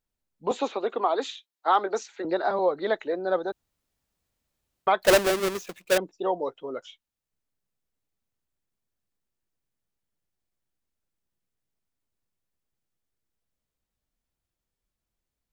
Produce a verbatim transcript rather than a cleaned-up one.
بص يا صديقي معلش هعمل بس فنجان قهوه واجي لك، لان انا بدات معاك الكلام لان لسه في كلام كتير وما قلتهولكش.